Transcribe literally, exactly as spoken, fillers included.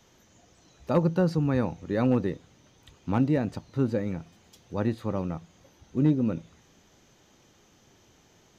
Dalgita somayaw riangode mandian chakpiljaenga wari sorauna unigimin